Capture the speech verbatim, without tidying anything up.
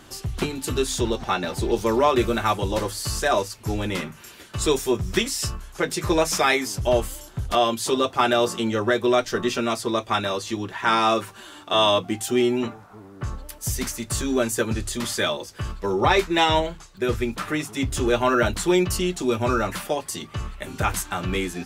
into the solar panel. So overall, you're going to have a lot of cells going in. So for this particular size of um, solar panels, in your regular traditional solar panels, you would have uh, between sixty-two and seventy-two cells, but right now they've increased it to one hundred twenty to one hundred forty, and that's amazing.